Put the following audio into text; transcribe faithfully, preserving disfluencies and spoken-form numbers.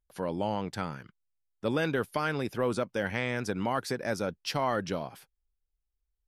for a long time. The lender finally throws up their hands and marks it as a charge-off.